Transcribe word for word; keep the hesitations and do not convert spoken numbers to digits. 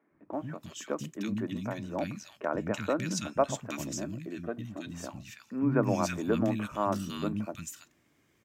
Quand sur TikTok et LinkedIn par exemple, car les personnes ne sont pas forcément les mêmes et les codes sont différents. Nous avons rappelé le mantra d'une bonne stratégie.